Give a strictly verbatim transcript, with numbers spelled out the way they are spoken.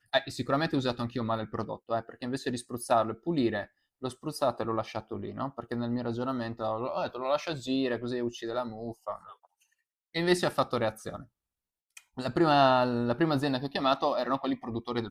Eh, sicuramente ho usato anch'io male il prodotto, eh, perché invece di spruzzarlo e pulire, l'ho spruzzato e l'ho lasciato lì, no? Perché nel mio ragionamento ho detto, lo lascio agire, così uccide la muffa. E invece ha fatto reazione. La prima, la prima azienda che ho chiamato erano quelli produttori del